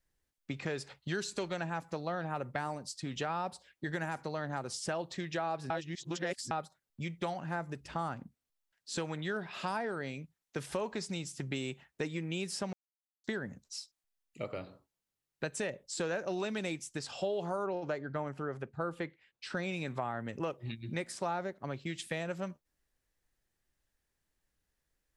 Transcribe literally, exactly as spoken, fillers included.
because you're still going to have to learn how to balance two jobs. You're going to have to learn how to sell two jobs. And you jobs. You don't have the time. So when you're hiring, the focus needs to be that you need someone with experience. Okay. That's it. So that eliminates this whole hurdle that you're going through of the perfect training environment. Look, mm-hmm. Nick Slavik, I'm a huge fan of him.